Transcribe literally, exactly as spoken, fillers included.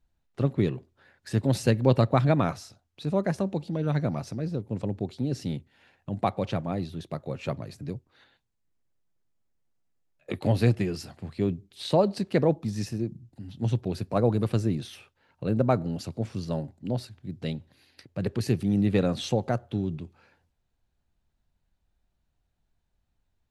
tranquilo. Você consegue botar com argamassa. Você vai gastar um pouquinho mais de argamassa, mas eu, quando eu falo um pouquinho, é assim, é um pacote a mais, dois pacotes a mais, entendeu? É, com certeza, porque eu- só de você quebrar o piso, e você, vamos supor, você paga alguém pra fazer isso. Além da bagunça, confusão, nossa, que tem. Pra depois você vir nivelando, socar tudo.